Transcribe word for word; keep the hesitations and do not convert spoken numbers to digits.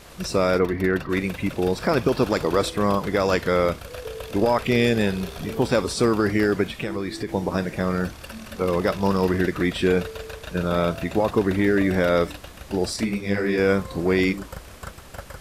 the side over here, greeting people. It's kind of built up like a restaurant. We got like a, you walk in and you're supposed to have a server here, but you can't really stick one behind the counter. So I got Mona over here to greet you. And uh, if you walk over here, you have a little seating area to wait.